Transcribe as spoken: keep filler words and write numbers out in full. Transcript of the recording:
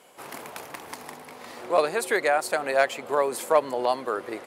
Well, the history of Gastown actually grows from the lumber, because